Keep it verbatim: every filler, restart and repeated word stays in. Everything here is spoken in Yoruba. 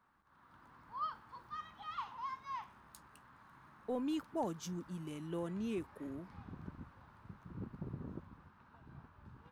Omi pọ̀ ju ilẹ̀ lọ ní Èkó.